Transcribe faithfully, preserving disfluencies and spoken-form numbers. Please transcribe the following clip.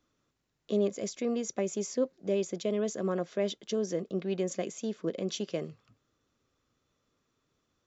in its extremely spicy soup there is A generous amount of fresh chosen ingredients like seafood and chicken